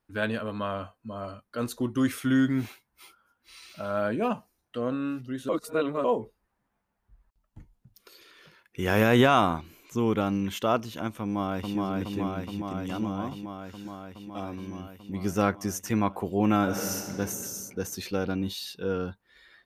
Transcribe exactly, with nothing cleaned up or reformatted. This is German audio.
Wir werden hier einfach mal, mal ganz gut durchflügen. Äh, ja, dann würde ich sagen, oh. Ja, ja, ja. So, dann starte ich einfach mal hier mal, hier mal, hier mal, Januar. Ähm, wie gesagt, dieses Thema Corona ist, lässt, lässt sich leider nicht, äh,